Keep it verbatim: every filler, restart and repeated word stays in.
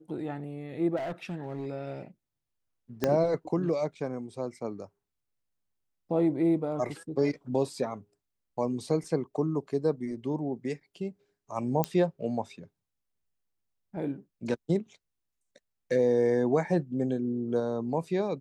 يعني ايه بقى، اكشن ولا ولا ده إيه؟ كله اكشن المسلسل ده. طيب ايه بقى قصته؟ حرفيا بص يا عم، هو المسلسل كله كده بيدور وبيحكي عن مافيا ومافيا. حلو. جميل. آه واحد من المافيا